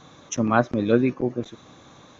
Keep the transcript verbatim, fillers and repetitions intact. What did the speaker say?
mucho más melódico que su